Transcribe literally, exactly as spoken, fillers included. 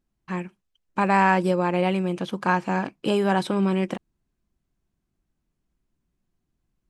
trabajar para llevar el alimento a su casa y ayudar a su mamá en el trabajo.